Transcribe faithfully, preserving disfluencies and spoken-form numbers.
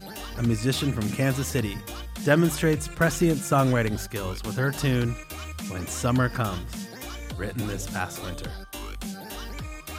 a musician from Kansas City, demonstrates prescient songwriting skills with her tune, When Summer Comes, written this past winter.